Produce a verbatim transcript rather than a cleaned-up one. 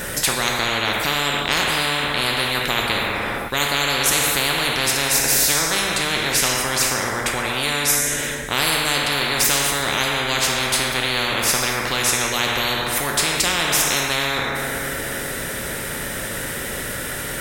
to rock auto dot com, at home and in your pocket. Rock Auto is a family business serving do-it-yourselfers for over twenty years. I am that do-it-yourselfer. I will watch a YouTube video of somebody replacing a light bulb fourteen times in their